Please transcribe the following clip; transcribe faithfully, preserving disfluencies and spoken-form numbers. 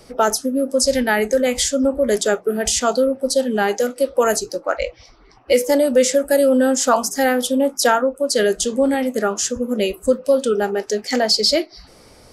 পাঁচবিবি উপজেলা নারী দল এক শূন্য গোলে জয়পুরহাট সদর উপজেলা নারী দলকে পরাজিত করে। স্থানীয় বেসরকারি উন্নয়ন সংস্থার আয়োজনে চার উপজেলার যুব নারীদের অংশগ্রহণে ফুটবল টুর্নামেন্টের খেলা শেষে